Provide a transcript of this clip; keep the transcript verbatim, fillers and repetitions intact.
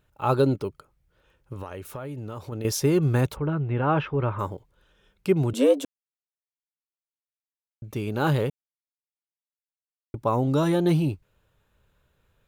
आगंतुक "Y phi न होने से मैं थोड़ा निराश हो रहा हूँ कि मुझे जो देना है पाऊँगा या नहीं।"